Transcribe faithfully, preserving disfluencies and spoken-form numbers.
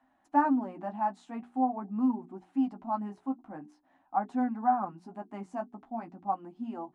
Family that had straightforward moved with feet upon his footprints are turned round so that they set the point upon the heel,